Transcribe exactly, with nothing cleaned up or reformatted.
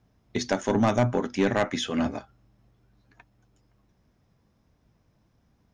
Está formada por tierra apisonada.